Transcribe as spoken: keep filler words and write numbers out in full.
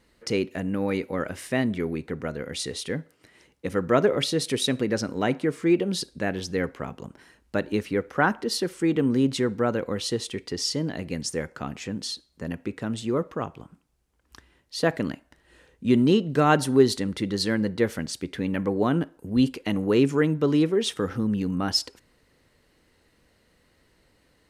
irritate, annoy, or offend your weaker brother or sister. If a brother or sister simply doesn't like your freedoms, that is their problem. But if your practice of freedom leads your brother or sister to sin against their conscience, then it becomes your problem. Secondly, you need God's wisdom to discern the difference between, number one, weak and wavering believers for whom you must